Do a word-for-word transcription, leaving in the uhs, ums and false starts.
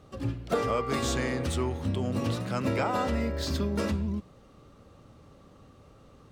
hab ich Sehnsucht und kann gar nichts tun.